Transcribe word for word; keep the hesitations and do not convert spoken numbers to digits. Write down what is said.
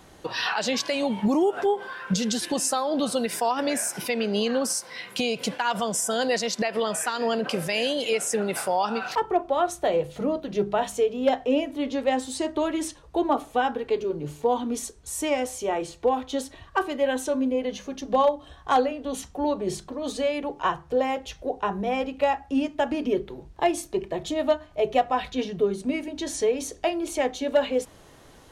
A gente tem o grupo de discussão dos uniformes femininos que está avançando e a gente deve lançar no ano que vem esse uniforme. A proposta é fruto de parceria entre diversos setores, como a Fábrica de Uniformes, C S A Esportes, a Federação Mineira de Futebol, além dos clubes Cruzeiro, Atlético, América e Itabirito. A expectativa é que a partir de dois mil e vinte e seis a iniciativa receba